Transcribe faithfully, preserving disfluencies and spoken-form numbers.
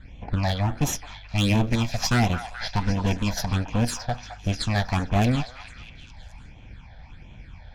на емкость ее бенефициаров, чтобы не добиться банкротства, ведь на компания